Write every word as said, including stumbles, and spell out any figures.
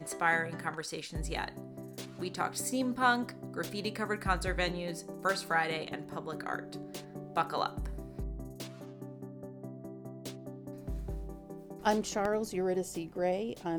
inspiring conversations yet. We talked steampunk, graffiti-covered concert venues, First Friday, and public art. Buckle up. I'm Charles Eurydice Gray. I'm